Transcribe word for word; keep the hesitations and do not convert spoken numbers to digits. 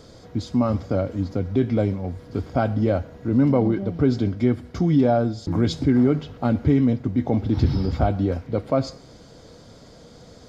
This month uh, is the deadline of the third year. Remember, we, the president gave two years grace period and payment to be completed in the third year. The first